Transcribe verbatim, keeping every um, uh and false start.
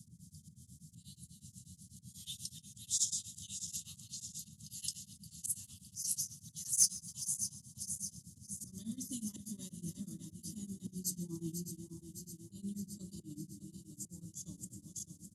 Wine in your cooking for children.